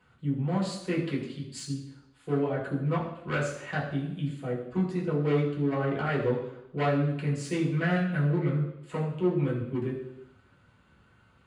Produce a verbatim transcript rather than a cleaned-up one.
You must take it easy, for I could not rest happy if I put it away to lie idle, while you can save men and women from torment with it.